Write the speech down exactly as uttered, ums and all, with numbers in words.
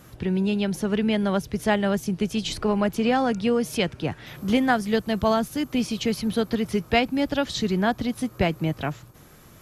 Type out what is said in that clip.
применением современного специального синтетического материала геосетки. Длина взлетной полосы тысяча семьсот тридцать пять метров, ширина тридцать пять метров.